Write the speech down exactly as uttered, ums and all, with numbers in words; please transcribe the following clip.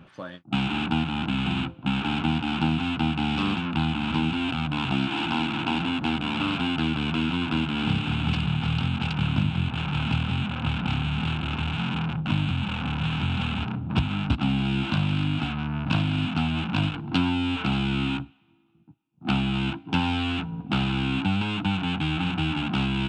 playing.